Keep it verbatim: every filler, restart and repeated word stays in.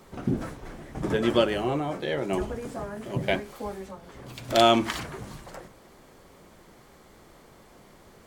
Is anybody on out there or no? Nobody's on. Okay. Recorder's on. Um.